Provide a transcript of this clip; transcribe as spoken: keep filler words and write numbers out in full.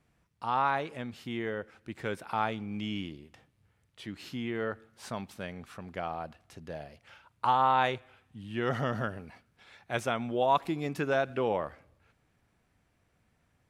I am here because I need to hear something from God today. I yearn as I'm walking into that door